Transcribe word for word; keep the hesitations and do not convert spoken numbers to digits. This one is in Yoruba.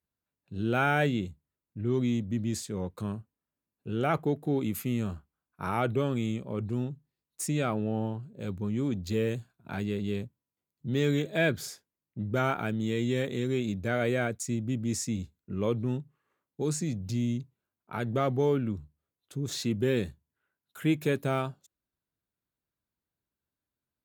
láàyè lórí B B C ọ̀kan lákòókò ìfihàn àádọ́rin ọdún tí àwọn ẹ̀bùn yóò jẹ́ ayẹyẹ. Mary Earps gba àmì ẹ̀yẹ eré ìdárayá ti B B C lọ́dún, ó sì di agbábọ́ọ̀lù tó ṣe bẹ́ẹ̀. Cricketer